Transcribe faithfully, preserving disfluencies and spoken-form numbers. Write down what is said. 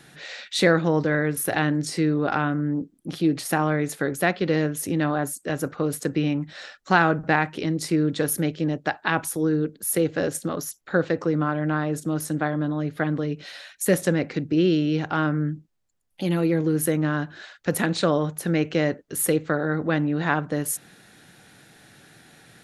shareholders and to um, huge salaries for executives, you know, as as opposed to being plowed back into just making it the absolute safest, most perfectly modernized, most environmentally friendly system it could be. Um, you know, you're losing a potential to make it safer when you have this